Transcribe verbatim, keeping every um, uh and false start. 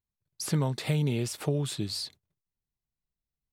simultaneous forces.